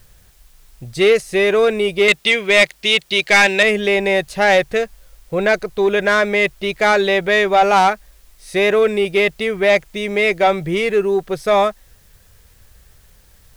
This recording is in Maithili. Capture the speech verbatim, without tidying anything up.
जे सेरोनिगेटिव व्यक्ति टीका नहि लेने छथि, हुनक तुलनामे टीका लेबयवला सेरोनिगेटिव व्यक्तिमे गम्भीर रूपसँ